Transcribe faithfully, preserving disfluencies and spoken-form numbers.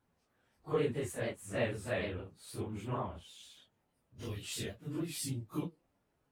quarenta e sete zero zero somos nós. dois sete dois cinco